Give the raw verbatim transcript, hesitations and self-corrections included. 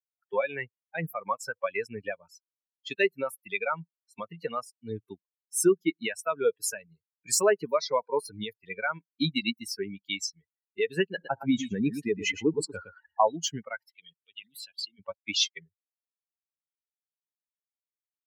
актуальной, а информация полезной для вас. Читайте нас в Telegram, смотрите нас на YouTube. Ссылки я оставлю в описании. Присылайте ваши вопросы мне в Telegram и делитесь своими кейсами. Я обязательно отвечу на них в следующих выпусках, а лучшими практиками поделюсь со всеми подписчиками.